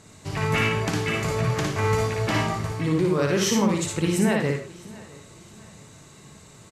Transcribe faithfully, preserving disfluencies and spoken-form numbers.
Ljubivoje Ršumović priznaje da je